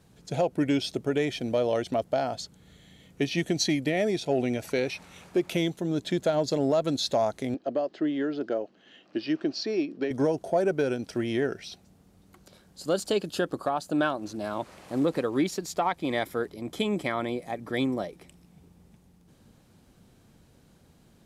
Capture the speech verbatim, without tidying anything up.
to help reduce the predation by largemouth bass. As you can see, Danny's holding a fish that came from the two thousand eleven stocking about three years ago. As you can see, they grow quite a bit in three years. So let's take a trip across the mountains now and look at a recent stocking effort in King County at Green Lake.